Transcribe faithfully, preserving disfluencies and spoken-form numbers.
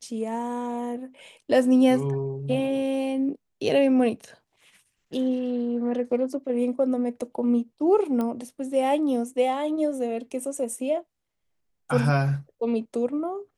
chillar, las niñas Uh, también, y era bien bonito. Y me recuerdo súper bien cuando me tocó mi turno, después de años, de años de ver que eso se hacía, cuando me ajá. tocó mi turno.